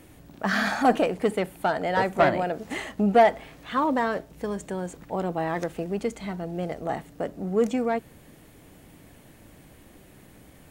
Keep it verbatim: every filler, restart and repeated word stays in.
Okay, because they're fun, and they're I've funny. read one of them. But how about Phyllis Dilla's autobiography? We just have a minute left, but would you write?